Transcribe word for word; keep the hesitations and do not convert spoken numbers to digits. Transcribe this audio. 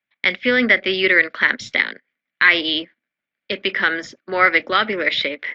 and feeling that the uterine clamps down, that is, it becomes more of a globular shape